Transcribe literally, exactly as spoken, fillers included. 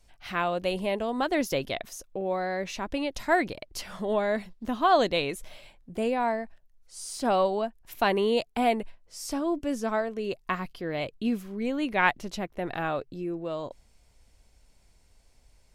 how they handle Mother's Day gifts or shopping at Target or the holidays. They are so funny and so bizarrely accurate. You've really got to check them out. You will